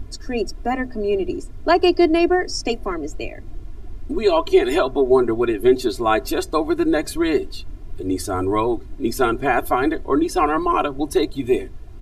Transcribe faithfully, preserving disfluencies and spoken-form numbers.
creates better communities. Like a good neighbor, State Farm is there. We all can't help but wonder what adventures lie just over the next ridge. A Nissan Rogue, Nissan Pathfinder, or Nissan Armada will take you there.